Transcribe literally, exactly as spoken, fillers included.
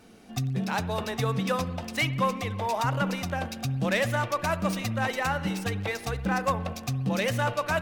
Me taco medio millón, cinco mil mojarras fritas. Por esa poca cosita ya dicen que soy tragón. Por esa poca